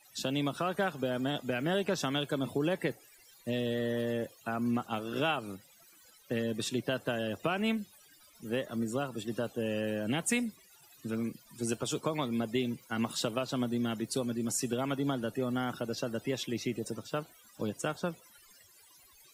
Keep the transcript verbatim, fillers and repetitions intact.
שנים אחר כך, באמר... באמריקה, שאמריקה מחולקת, אה, המערב אה, בשליטת היפנים, והמזרח בשליטת אה, הנאצים, ו... וזה פשוט, קודם כל מדהים, המחשבה שם מדהימה, הביצוע מדהים, הסדרה מדהימה, לדעתי עונה חדשה, לדעתי השלישית יצאת עכשיו, או יצא עכשיו,